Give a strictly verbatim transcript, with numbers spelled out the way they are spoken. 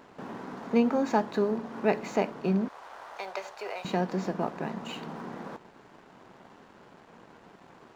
Lengkong Satu, Rucksack Inn, and Destitute and Shelter Support Branch.